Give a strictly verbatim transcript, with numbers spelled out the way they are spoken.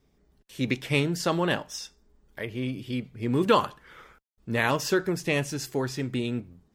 He became someone else. Right? He he he moved on. Now circumstances force him being